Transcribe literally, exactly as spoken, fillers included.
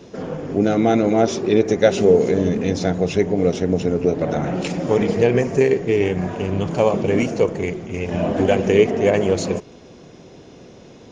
una mano más, en este caso en, en San José, como lo hacemos en otros departamentos. Originalmente eh, no estaba previsto que eh, durante este año se